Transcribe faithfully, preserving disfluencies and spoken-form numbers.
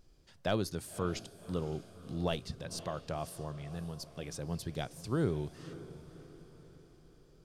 That was the first little light that sparked off for me. And then once, like I said, once we got through,